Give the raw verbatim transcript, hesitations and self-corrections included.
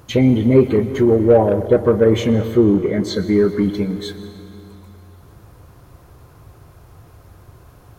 chained naked to a wall, deprivation of food, and severe beatings.